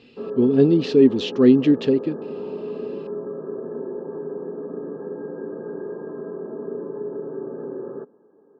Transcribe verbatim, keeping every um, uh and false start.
Will any save a stranger take it?